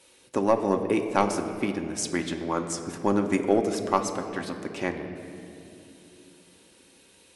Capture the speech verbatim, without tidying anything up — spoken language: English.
The level of eight thousand feet in this region once with one of the oldest prospectors of the canyon.